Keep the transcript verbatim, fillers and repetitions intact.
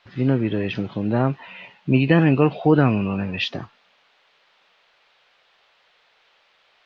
اینو ویرایش میخوندم میدیدم انگار خودم اون رو نوشتم.